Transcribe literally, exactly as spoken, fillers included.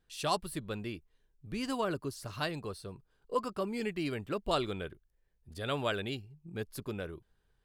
Shop సిబ్బంది బీదవాళ్లకు సహాయం కోసం ఒక కమ్యూనిటీ ఈవెంట్లో పాల్గొన్నారు, జనం వాళ్ళని మెచ్చుకున్నారు.